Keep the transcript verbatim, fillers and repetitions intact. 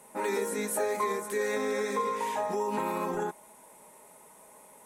Lazy sekete, woman.